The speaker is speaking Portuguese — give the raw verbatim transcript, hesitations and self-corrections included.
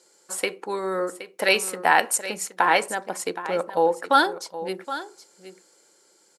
Passei por três cidades principais, né? Passei por Auckland,